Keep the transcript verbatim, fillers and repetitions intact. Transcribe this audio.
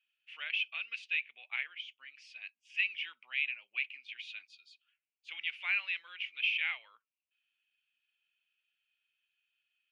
Fresh, unmistakable Irish Spring scent zings your brain and awakens your senses. So when you finally emerge from the shower...